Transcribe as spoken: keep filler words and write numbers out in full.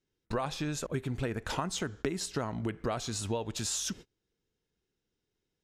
brushes, or you can play the concert bass drum with brushes as well, which is super